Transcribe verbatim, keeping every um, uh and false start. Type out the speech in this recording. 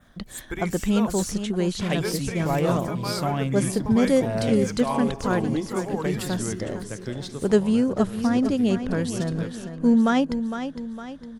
of the painful situation of this young girl was submitted to different parties who could be trusted, with a view of finding a person who might